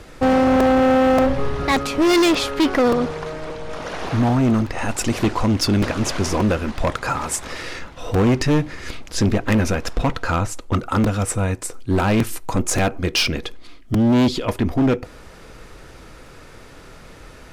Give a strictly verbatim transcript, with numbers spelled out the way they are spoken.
Natürlich Spicko. Moin und herzlich willkommen zu einem ganz besonderen Podcast. Heute sind wir einerseits Podcast und andererseits Live-Konzertmitschnitt. Nicht auf dem hundert